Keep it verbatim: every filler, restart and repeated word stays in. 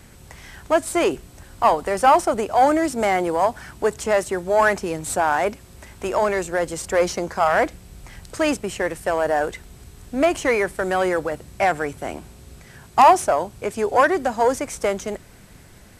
Let's see. Oh, there's also the owner's manual, which has your warranty inside, the owner's registration card. Please be sure to fill it out. Make sure you're familiar with everything. Also, if you ordered the hose extension